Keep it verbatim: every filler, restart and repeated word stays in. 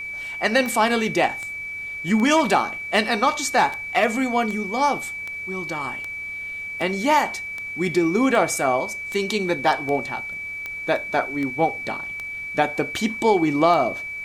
And then finally, death. You will die. And, and not just that, everyone you love will die. And yet, we delude ourselves thinking that that won't happen. That, that we won't die. That the people we love